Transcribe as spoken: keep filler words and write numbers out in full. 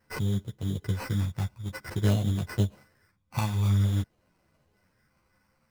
i potom jakýsi nějaká tři D animace, ale